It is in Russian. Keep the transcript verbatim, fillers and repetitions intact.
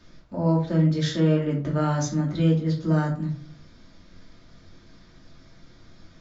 Оптом дешевле. Два смотреть бесплатно.